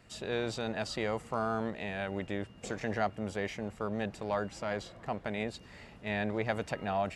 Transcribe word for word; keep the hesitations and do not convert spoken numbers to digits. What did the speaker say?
This is an S E O firm, and we do search engine optimization for mid to large size companies, and we have a technology